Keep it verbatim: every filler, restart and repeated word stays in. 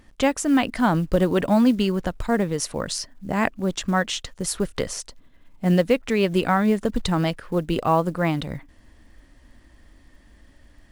Jackson might come, but it would only be with a part of his force, that which marched the swiftest, and the victory of the Army of the Potomac would be all the grander.